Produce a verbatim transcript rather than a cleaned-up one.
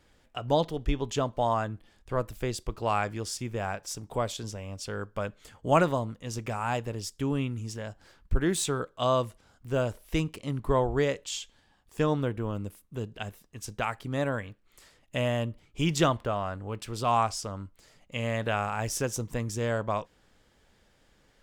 Uh, multiple people jump on throughout the Facebook Live. You'll see that, some questions I answer. But one of them is a guy that is doing, he's a producer of the Think and Grow Rich film they're doing. The, the It's a documentary. And he jumped on, which was awesome. And uh, I said some things there about